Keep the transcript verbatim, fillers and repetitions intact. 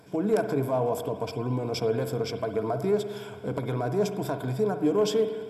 πολύ ακριβά ο αυτοαπασχολούμενος, ο ελεύθερος επαγγελματίας, ο επαγγελματίας που θα κληθεί να πληρώσει